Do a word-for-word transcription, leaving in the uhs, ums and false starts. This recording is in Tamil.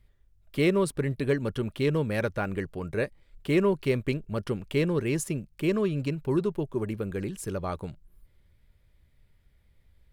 கேனோ ஸ்பிரிண்ட்கள் மற்றும் கேனோ மேரத்தான்கள் போன்ற கேனோ கேம்பிங் மற்றும் கேனோ ரேசிங் கேனோயிங்கின் பொழுதுபோக்கு வடிவங்களில் சிலவாகும்.